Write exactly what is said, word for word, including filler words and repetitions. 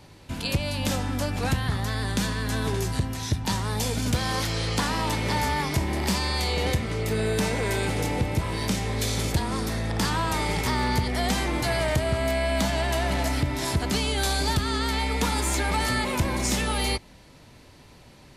Get on the ground. I am I, I, I am girl. I, I, I am girl. I'll be alive, we'll survive through it.